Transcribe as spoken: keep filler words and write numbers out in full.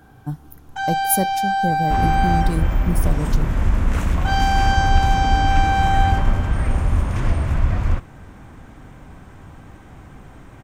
et cetera hero in Hindu mythology.